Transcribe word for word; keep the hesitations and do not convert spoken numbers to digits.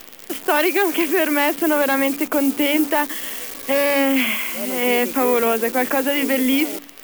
Storiche anche per me, sono veramente contenta, è, è favolosa, è qualcosa di bellissimo.